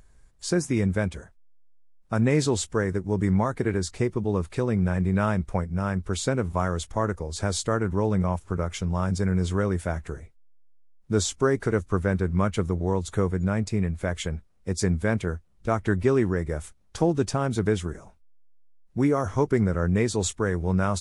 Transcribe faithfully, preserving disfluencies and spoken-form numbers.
Says the inventor. A nasal spray that will be marketed as capable of killing ninety-nine point nine percent of virus particles has started rolling off production lines in an Israeli factory. The spray could have prevented much of the world's COVID nineteen infection, its inventor, Doctor Gilly Regev, told the Times of Israel. We are hoping that our nasal spray will now